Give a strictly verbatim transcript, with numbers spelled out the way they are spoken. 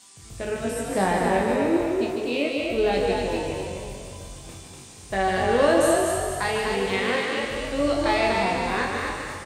Terus garam dikit, gula dikit. Terus airnya itu air hangat